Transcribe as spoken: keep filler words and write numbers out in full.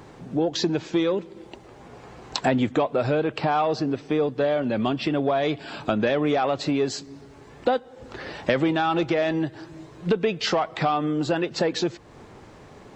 walks in the field, and you've got the herd of cows in the field there, and they're munching away, and their reality is that every now and again the big truck comes and it takes a